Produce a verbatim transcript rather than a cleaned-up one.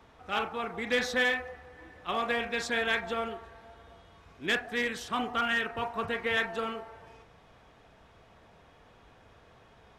তারপর বিদেশে আমাদের দেশের একজন নেত্রীর সন্তানের পক্ষ থেকে একজন